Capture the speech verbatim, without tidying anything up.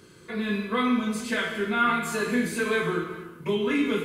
And in Romans chapter nine said, whosoever believeth